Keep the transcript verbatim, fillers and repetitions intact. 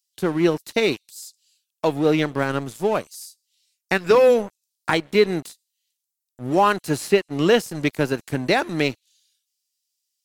reel-to-reel tapes of William Branham's voice. And though I didn't want to sit and listen because it condemned me,